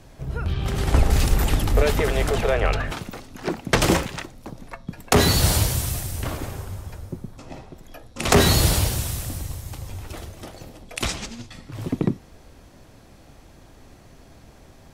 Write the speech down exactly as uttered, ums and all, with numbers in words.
Противник устранен.